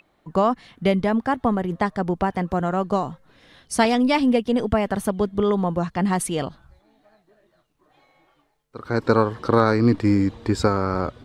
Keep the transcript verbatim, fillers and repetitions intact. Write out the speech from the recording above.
dan Damkar pemerintah Kabupaten Ponorogo. Sayangnya hingga kini upaya tersebut belum membuahkan hasil. Terkait teror kera ini di Desa